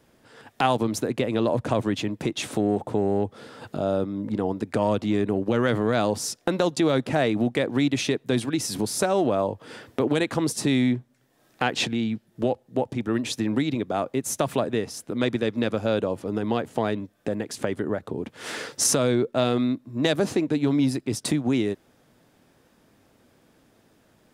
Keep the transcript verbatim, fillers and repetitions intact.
albums that are getting a lot of coverage in Pitchfork or, um, you know, on The Guardian or wherever else, and they'll do okay. We'll get readership. Those releases will sell well. But when it comes to actually what, what people are interested in reading about, it's stuff like this that maybe they've never heard of, and they might find their next favorite record. So um, never think that your music is too weird.